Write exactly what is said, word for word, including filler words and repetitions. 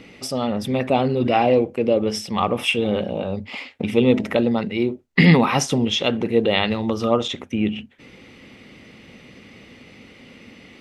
اصلا انا سمعت عنه دعاية وكده، بس معرفش آه، الفيلم بيتكلم عن ايه. وحاسه مش قد كده يعني، هو مظهرش كتير.